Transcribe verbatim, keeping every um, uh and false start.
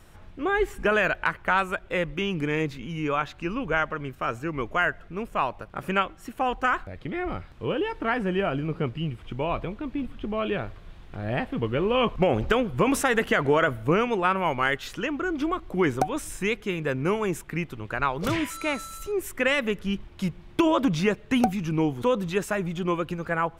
Mas, galera, a casa é bem grande e eu acho que lugar pra mim fazer o meu quarto não falta. Afinal, se faltar, é aqui mesmo, ó. Ou ali atrás, ali, ó, ali no campinho de futebol, ó. Tem um campinho de futebol ali, ó. É, filho, o bagulho é louco. Bom, então vamos sair daqui agora, vamos lá no Walmart. Lembrando de uma coisa, você que ainda não é inscrito no canal, não esquece, se inscreve aqui que todo dia tem vídeo novo. Todo dia sai vídeo novo aqui no canal.